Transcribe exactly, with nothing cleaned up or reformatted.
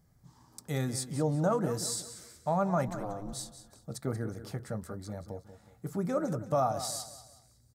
is you'll notice on my drums, let's go here to the kick drum, for example. If we go to the bus,